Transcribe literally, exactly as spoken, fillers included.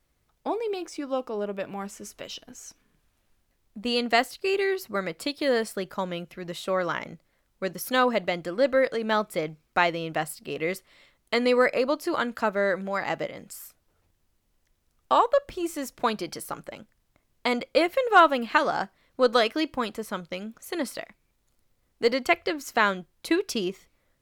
only makes you look a little bit more suspicious. The investigators were meticulously combing through the shoreline, where the snow had been deliberately melted by the investigators, and they were able to uncover more evidence. All the pieces pointed to something, and if involving Hella, would likely point to something sinister. The detectives found two teeth,